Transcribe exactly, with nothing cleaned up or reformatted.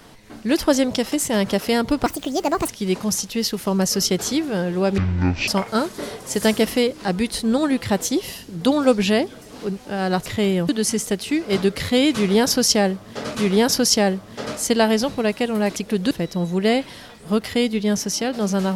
Le troisième café, c'est un café un peu particulier, d'abord parce qu'il est constitué sous forme associative, loi mille neuf cent un. C'est un café à but non lucratif, dont l'objet, à la création de ces statuts, est de créer du lien social. Du lien social. C'est la raison pour laquelle on l'a article deux. En fait, on voulait recréer du lien social dans un